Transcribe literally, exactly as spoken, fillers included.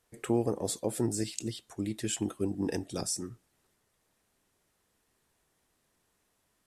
Direktoren aus offensichtlich politischen Gründen entlassen.